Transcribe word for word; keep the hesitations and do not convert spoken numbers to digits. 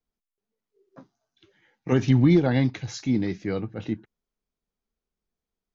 Roedd hi wir angen cysgu neithiwr, felly